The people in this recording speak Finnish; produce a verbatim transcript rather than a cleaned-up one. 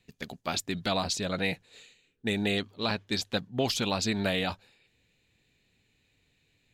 sitten kun päästiin pelaamaan siellä, niin, niin, niin lähdettiin sitten bussilla sinne ja